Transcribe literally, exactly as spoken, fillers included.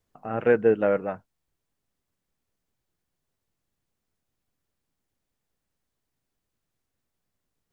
A Red Dead, la verdad.